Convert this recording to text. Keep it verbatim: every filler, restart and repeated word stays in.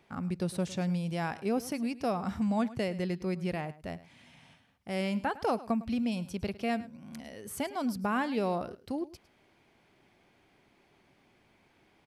ambito social media e ho seguito molte delle tue dirette. Eh, intanto complimenti, perché se non sbaglio tu